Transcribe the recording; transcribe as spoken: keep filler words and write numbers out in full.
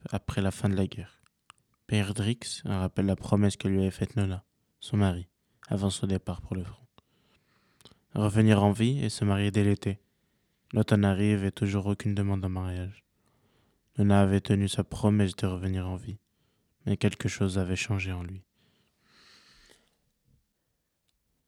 après la fin de la guerre. Père Drix rappelle la promesse que lui avait faite Nona, son mari, avant son départ pour le front. Revenir en vie et se marier dès l'été. L'automne arrive et toujours aucune demande en mariage. Nona avait tenu sa promesse de revenir en vie, mais quelque chose avait changé en lui.